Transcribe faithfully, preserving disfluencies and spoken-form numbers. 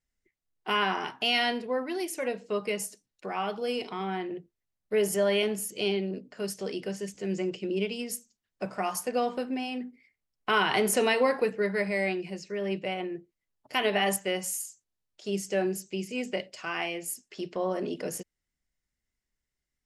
Uh, and we're really sort of focused broadly on resilience in coastal ecosystems and communities across the Gulf of Maine. Uh, and so my work with river herring has really been kind of as this keystone species that ties people and ecosystems